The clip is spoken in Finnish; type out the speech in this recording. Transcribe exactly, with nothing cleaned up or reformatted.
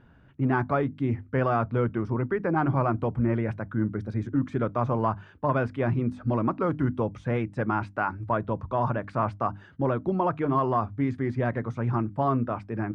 niin nämä kaikki pelaajat löytyy suurin piirtein N H L:n top neljästä kympistä, siis yksilötasolla. Pavelski ja Hintz, molemmat löytyy top seitsemästä vai top kahdeksasta. Mole, kummallakin on alla viisi viisi jääkiekossa ihan fantastinen